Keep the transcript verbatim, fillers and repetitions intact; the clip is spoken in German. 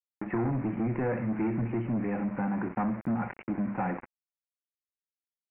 Funktion behielt er im Wesentlichen während seiner gesamten aktiven Zeit.